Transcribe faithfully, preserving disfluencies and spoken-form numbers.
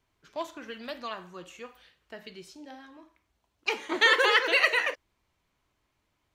Je pense que je vais le mettre dans la voiture. T'as fait des signes derrière moi?